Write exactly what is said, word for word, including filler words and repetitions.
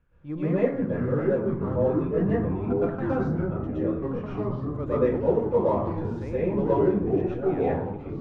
You may remember that we called the anemone a cousin to jellyfish, but they both belong to the same lonely fish again.